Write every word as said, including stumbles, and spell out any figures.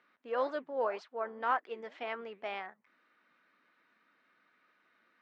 The older boys were not in the family band.